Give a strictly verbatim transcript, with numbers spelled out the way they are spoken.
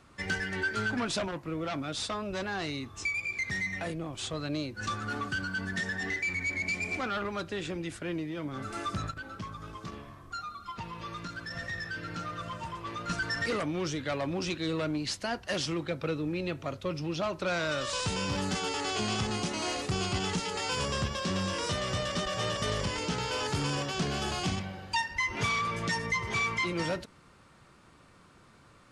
Comencem el programa. Son de night. Ai, no, so de nit. Bueno, és el mateix en diferent idioma. I la música, la música i l'amistat és el que predomina per tots vosaltres. I nosaltres...